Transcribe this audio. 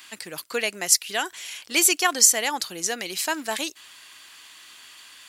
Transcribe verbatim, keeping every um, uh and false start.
que leurs collègues masculins, les écarts de salaire entre les hommes et les femmes varient